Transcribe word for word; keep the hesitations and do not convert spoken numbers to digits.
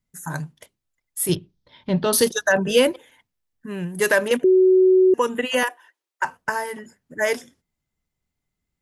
Elefante. Sí. Entonces yo también, mm, yo también pondría a, a él, a él.